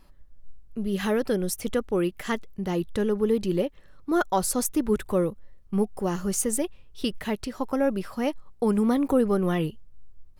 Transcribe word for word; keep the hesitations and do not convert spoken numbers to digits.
বিহাৰত অনুষ্ঠিত পৰীক্ষাত দায়িত্ব ল'বলৈ দিলে মই অস্বস্তি বোধ কৰোঁ। মোক কোৱা হৈছে যে শিক্ষাৰ্থীসকলৰ বিষয়ে অনুমান কৰিব নোৱাৰি।